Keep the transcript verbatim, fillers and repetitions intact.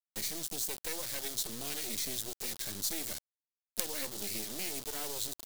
was that they were having some minor issues with their transceiver. They were able to hear me, but I wasn't